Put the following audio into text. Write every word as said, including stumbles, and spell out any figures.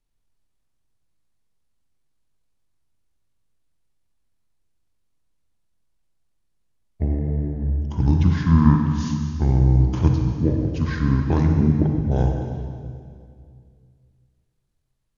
嗯，可能就是，呃，看情况吧。就是大英博物馆的话，